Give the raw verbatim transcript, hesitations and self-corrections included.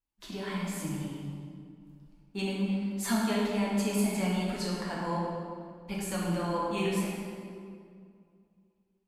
기려하였으니 이는 성결케 한 제사장이 부족하고 백성도 예루살렘